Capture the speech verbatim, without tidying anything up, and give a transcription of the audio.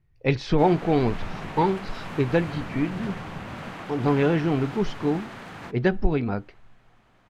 Elle se rencontre entre et d'altitude dans les régions de Cusco et d'Apurímac.